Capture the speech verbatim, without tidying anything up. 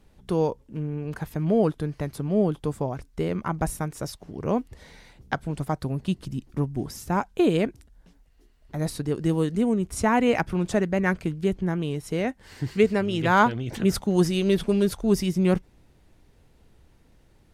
un caffè molto intenso, molto forte, abbastanza scuro, appunto fatto con chicchi di robusta. E adesso devo, devo, devo iniziare a pronunciare bene anche il vietnamese. Vietnamita, mi scusi, mi, mi scusi signor